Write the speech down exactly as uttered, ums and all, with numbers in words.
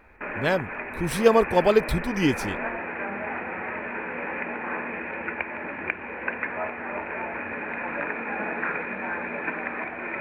Ma'am, খুশি আমার কপালে থুতু দিয়েছে।